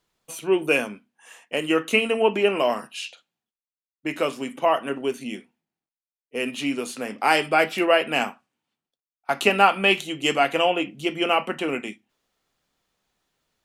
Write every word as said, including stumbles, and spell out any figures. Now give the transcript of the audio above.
through them, and your kingdom will be enlarged because we partnered with you. In Jesus' name, I invite you right now. I cannot make you give. I can only give you an opportunity